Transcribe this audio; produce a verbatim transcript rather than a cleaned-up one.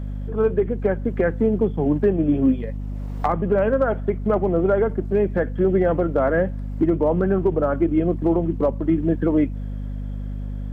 देखिए कैसी कैसी इनको सहूलतें मिली हुई है। आप भी बताए ना, सिक्स में आपको नजर आएगा कितने फैक्ट्रियों के यहाँ पर दायरा है कि जो गवर्नमेंट ने उनको बना के दिए, करोड़ों की प्रॉपर्टीज में सिर्फ एक